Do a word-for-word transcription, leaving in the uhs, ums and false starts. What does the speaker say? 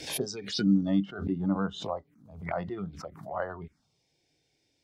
physics and the nature of the universe like maybe I do. And it's like, why are we